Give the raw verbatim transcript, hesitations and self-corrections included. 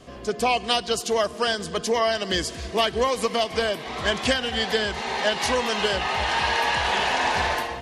to talk not just to our friends, but to our enemies, like Roosevelt did, and Kennedy did, and Truman did.